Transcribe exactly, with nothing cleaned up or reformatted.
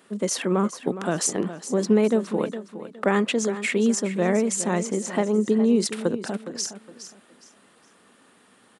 This remarkable person was made of wood, branches of trees of various sizes having been used for the purpose.